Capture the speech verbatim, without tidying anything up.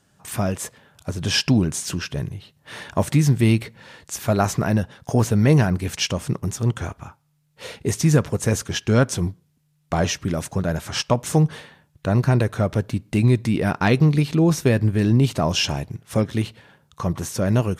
Falls also des Stuhls, zuständig. Auf diesem Weg verlassen eine große Menge an Giftstoffen unseren Körper. Ist dieser Prozess gestört, zum Beispiel aufgrund einer Verstopfung, dann kann der Körper die Dinge, die er eigentlich loswerden will, nicht ausscheiden. Folglich kommt es zu einer Rückführung.